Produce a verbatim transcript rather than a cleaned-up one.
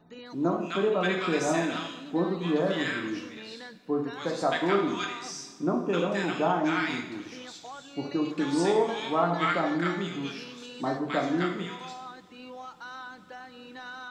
não prevalecerão quando vier o juízo, pois os pecadores não terão lugar entre os justos, porque o Senhor guarda o caminho dos justos, mas o caminho dos